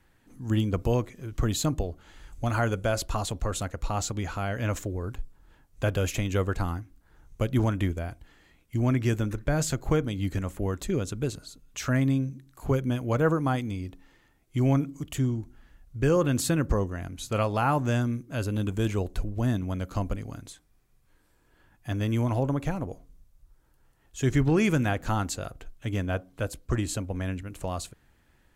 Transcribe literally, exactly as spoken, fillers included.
reading the book, it was pretty simple. Want to hire the best possible person I could possibly hire and afford. That does change over time, but you want to do that. You want to give them the best equipment you can afford too as a business. Training, equipment, whatever it might need. You want to build incentive programs that allow them as an individual to win when the company wins. And then you want to hold them accountable. So if you believe in that concept, again, that, that's pretty simple management philosophy.